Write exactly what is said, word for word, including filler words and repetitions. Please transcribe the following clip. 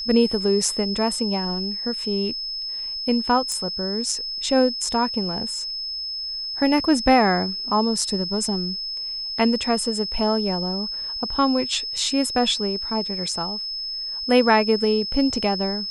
Beneath a loose, thin dressing gown, her feet, in felt slippers, showed stockingless. Her neck was bare, almost to the bosom, and the tresses of pale yellow, upon which she especially prided herself, lay raggedly pinned together